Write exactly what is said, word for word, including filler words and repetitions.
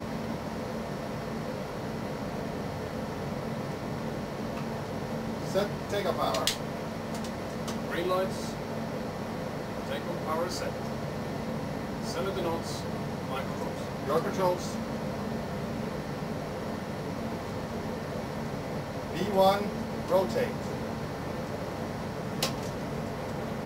Set takeoff power. Green lights. Takeoff power set. seventy knots. My controls. Your controls. V one, rotate.